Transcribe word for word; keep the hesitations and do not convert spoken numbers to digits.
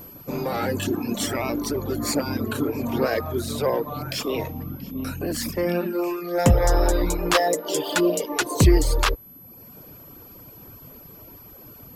Mine couldn't talk till the time couldn't black was all you can't understand the line that you hear. It's just